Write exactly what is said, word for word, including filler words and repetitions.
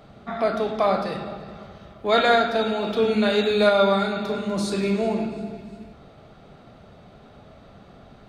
حق تقاته ولا تموتن إلا وأنتم مسلمون.